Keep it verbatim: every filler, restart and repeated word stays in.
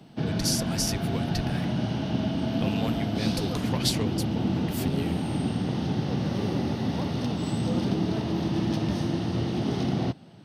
a decisive work today. A monumental crossroads moment for you.